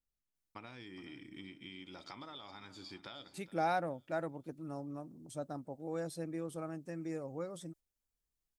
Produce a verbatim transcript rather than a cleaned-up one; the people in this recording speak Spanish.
cámara y, y- y la cámara la vas a necesitar. Sí, claro, claro, porque no, no, o sea, tampoco voy a hacer en vivo solamente en videojuegos, sino